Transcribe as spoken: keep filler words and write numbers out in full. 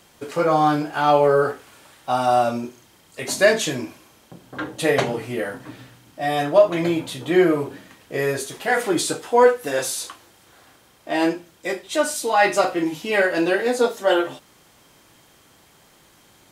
Put on our um, extension table here, and what we need to do is to carefully support this, and it just slides up in here, and there is a threaded hole.